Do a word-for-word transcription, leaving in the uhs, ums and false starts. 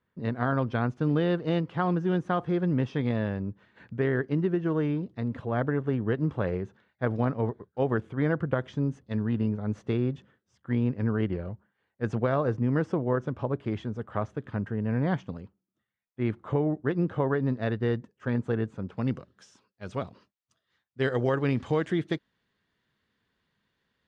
and Arnold Johnston live in Kalamazoo and South Haven, Michigan. Their individually and collaboratively written plays have won over, over three hundred productions and readings on stage, screen, and radio, as well as numerous awards and publications across the country and internationally. They've co-written, co-written, and edited, translated some twenty books as well. Their award-winning poetry, fiction,